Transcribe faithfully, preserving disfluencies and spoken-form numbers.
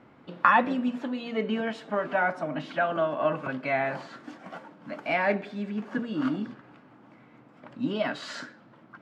I P v three, the newest products. I want to shout out all of the guys. The I P v three, yes.